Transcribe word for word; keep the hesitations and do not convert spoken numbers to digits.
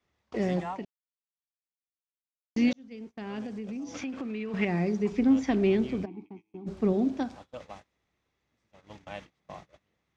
é, de entrada de vinte e cinco mil reais de financiamento da habitação pronta.